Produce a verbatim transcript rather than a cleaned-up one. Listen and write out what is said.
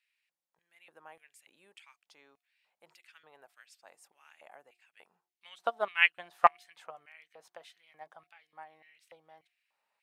many of the migrants that you talk to into coming in the first place? Why are they coming? Most of the migrants from Central America, especially unaccompanied minors, they mentioned